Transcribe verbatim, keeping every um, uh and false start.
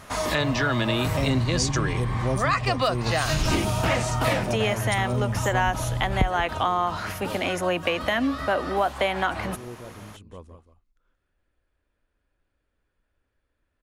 and Germany in history. Rock a book, John. D S M looks at us and they're like, oh, if we can easily beat them, but what they're not considering.